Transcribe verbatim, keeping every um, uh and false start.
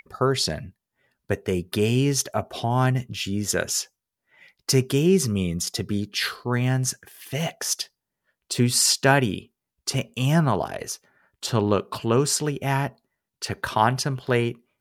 person, but they gazed upon Jesus. To gaze means to be transfixed, to study, to analyze, to look closely at, to contemplate,